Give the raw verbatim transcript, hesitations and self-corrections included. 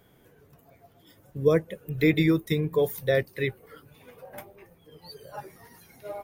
What did you think of that trip?